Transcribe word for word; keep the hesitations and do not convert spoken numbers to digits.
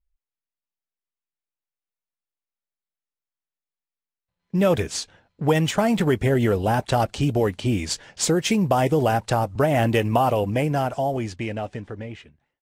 Notice, when trying to repair your laptop keyboard keys, searching by the laptop brand and model may not always be enough information.